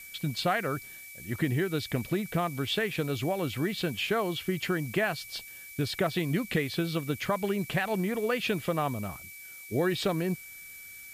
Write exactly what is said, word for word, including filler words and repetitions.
Insider, and you can hear this complete conversation as well as recent shows featuring guests discussing new cases of the troubling cattle mutilation phenomenon. Worrisome in